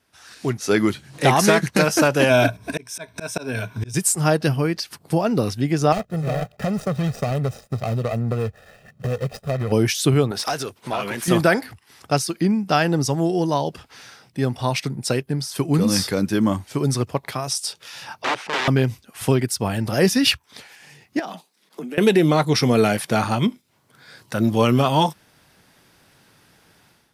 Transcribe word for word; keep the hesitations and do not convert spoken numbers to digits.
Und sehr gut. Exakt das hat er. Exakt das hat er. Wir sitzen halt heute woanders. Wie gesagt, kann es natürlich sein, dass das ein oder andere äh, extra Geräusch zu hören ist. Also, Marco, vielen noch. Dank, dass du in deinem Sommerurlaub dir ein paar Stunden Zeit nimmst für uns. Gerne, kein Thema. Für unsere Podcast-Aufnahme Folge zweiunddreißig. Ja. Und wenn wir den Marco schon mal live da haben, dann wollen wir auch